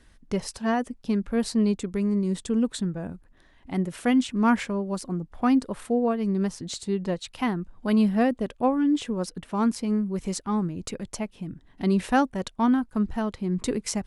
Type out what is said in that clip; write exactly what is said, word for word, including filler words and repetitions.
D'Estrades came personally to bring the news to Luxembourg, and the French marshal was on the point of forwarding the message to the Dutch camp when he heard that Orange was advancing with his army to attack him, and he felt that honor compelled him to accept